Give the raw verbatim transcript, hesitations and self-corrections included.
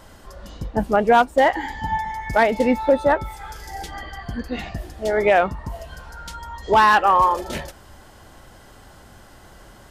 That's my drop set. Right into these push-ups. Okay, here we go. Wide arms.